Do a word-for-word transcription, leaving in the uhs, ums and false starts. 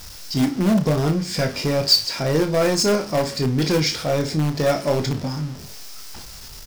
Die U-Bahn verkehrt teilweise auf dem Mittelstreifen der Autobahn.